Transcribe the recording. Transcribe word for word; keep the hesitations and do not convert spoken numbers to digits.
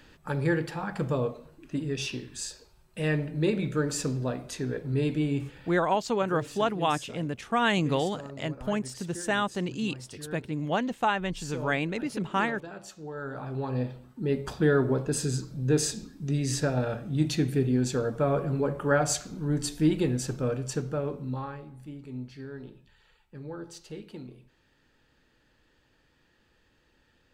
I'm here to talk about the issues and maybe bring some light to it. Maybe we are also under a flood watch in the Triangle and points to the south and east, expecting one to five inches so of rain, maybe some higher. You know, that's where I want to make clear what this is. This these uh, YouTube videos are about, and what Grassroots Vegan is about. It's about my vegan journey and where it's taken me.